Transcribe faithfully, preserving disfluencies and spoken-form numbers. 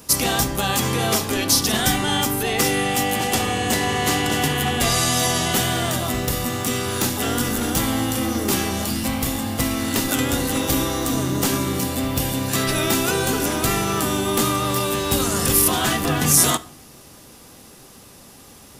Each time I fail, ooh, ooh, ooh, the fire burns on.